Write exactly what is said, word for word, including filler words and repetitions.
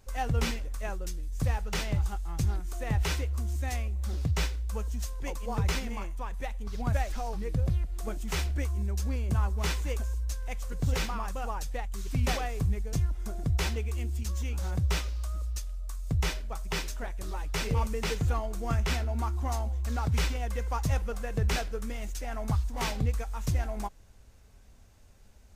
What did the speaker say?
Element, element, Savalanche, uh-huh, uh-huh. Sav sick Hussein. What you spit in the wind might fly back in your face, nigga. What you spit in the wind, nine one six. Extra clip might fly back in your face, nigga. Nigga M T G. About to get it cracking like this. I'm in the zone, one hand on my chrome, and I'll be damned if I ever let another man stand on my throne. Nigga, I stand on my